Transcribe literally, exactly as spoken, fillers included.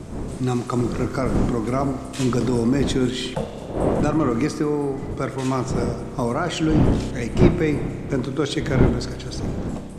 Ne-am cam încărcat program, încă două meciuri, dar mă rog, este o performanță a orașului, a echipei, pentru toți cei care iubesc aceasta.